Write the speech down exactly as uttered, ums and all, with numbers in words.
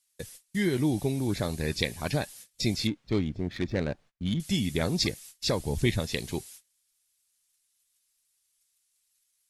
岳麓公路上的检查站近期就已经实现了一地两检，效果非常显著。